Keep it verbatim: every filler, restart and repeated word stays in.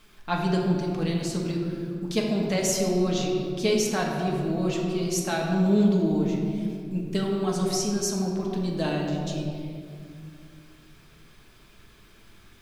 a vida contemporânea, sobre o que acontece hoje, o que é estar vivo hoje, o que é estar no mundo hoje. Então, as oficinas são uma oportunidade de